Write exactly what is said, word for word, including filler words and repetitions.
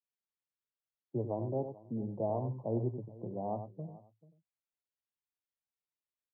Ihr wandert die im Darm freigesetzte Gase